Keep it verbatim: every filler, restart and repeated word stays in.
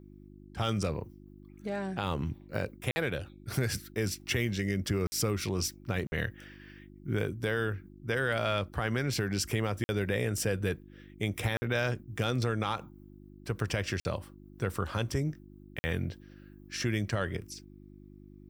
Tons of them. Yeah. Um, uh, Canada is changing into a socialist nightmare. The, their their uh, prime minister just came out the other day and said that in Canada, guns are not to protect yourself. They're for hunting and shooting targets.